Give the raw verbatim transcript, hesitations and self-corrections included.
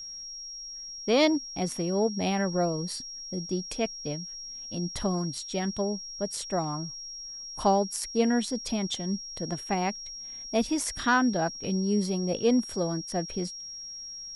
Then, as the old man arose, the detective, in tones gentle but strong, called Skinner's attention to the fact that his conduct in using the influence of his